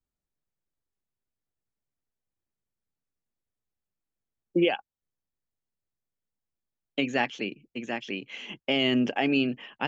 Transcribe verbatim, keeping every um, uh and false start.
Yeah. Exactly, exactly. And I mean, I